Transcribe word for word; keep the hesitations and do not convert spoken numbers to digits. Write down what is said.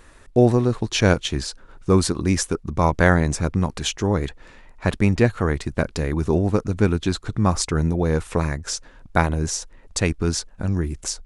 All the little churches, those at least that the barbarians had not destroyed, had been decorated that day with all that the villagers could muster in the way of flags, banners, tapers, and wreaths.